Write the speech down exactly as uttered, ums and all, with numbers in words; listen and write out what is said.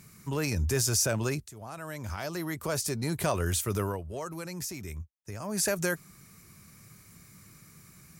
Assembly and disassembly to honoring highly requested new colors for their award-winning seating, they always have their